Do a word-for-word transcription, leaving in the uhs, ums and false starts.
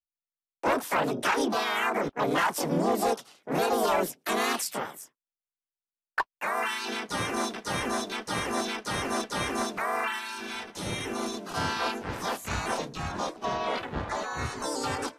Look for the Gummy Bear album with lots of music, videos, and extras.